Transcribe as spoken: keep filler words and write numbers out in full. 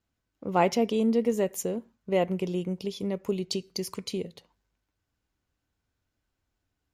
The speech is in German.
Weitergehende Gesetze werden gelegentlich in der Politik diskutiert.